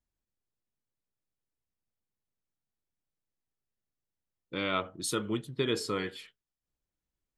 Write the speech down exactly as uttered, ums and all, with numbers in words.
É, isso é muito interessante.